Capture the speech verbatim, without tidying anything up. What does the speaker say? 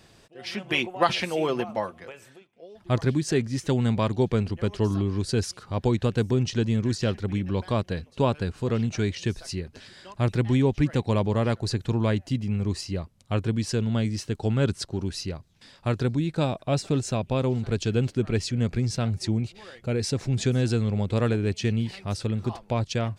There should be Russian oil embargo. Ar trebui să existe un embargo pentru petrolul rusesc, apoi toate băncile din Rusia ar trebui blocate, toate, fără nicio excepție. Ar trebui oprită colaborarea cu sectorul I T din Rusia. Ar trebui să nu mai existe comerț cu Rusia. Ar trebui ca astfel să apară un precedent de presiune prin sancțiuni care să funcționeze în următoarele decenii, astfel încât pacea